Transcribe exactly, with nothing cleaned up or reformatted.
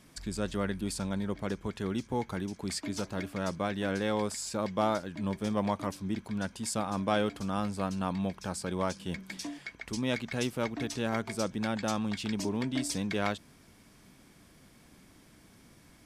Msikilizaji wa Radio Isanganiro pale pote ulipo, karibu kuisikiliza taarifa ya habari ya leo saba Novemba mwaka elfu mbili kumi na tisa ambayo tunaanza na muktasari wake. Tume ya kitaifa ya kutetea haki za binadamu nchini Burundi, Sende